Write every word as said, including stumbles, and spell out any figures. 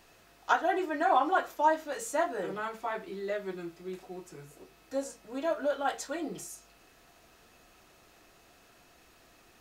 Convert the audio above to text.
I don't even know. I'm like five foot seven. And I'm five eleven and three quarters. Does we don't look like twins.